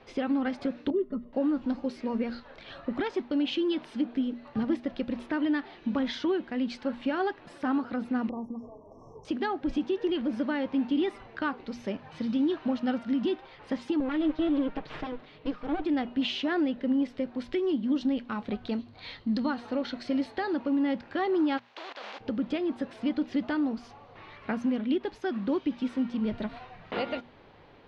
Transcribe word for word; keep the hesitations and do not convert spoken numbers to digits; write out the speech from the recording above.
все равно растет только в комнатных условиях. Украсят помещение цветы. На выставке представлено большое количество фиалок самых разнообразных. Всегда у посетителей вызывают интерес кактусы. Среди них можно разглядеть совсем маленькие литопсы. Их родина – песчаные и каменистые пустыни Южной Африки. Два сросшихся листа напоминают камень, и оттуда будто бы тянется к свету цветонос. Размер литопса до пяти сантиметров. Это